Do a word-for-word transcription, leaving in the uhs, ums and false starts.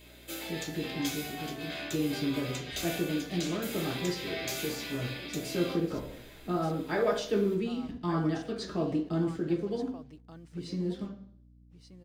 It's a good time for everybody to gain some better perspective and, and learn from our history. It's just, uh, it's so critical. Um, I watched a movie on Netflix called The Unforgivable. Have you seen this one?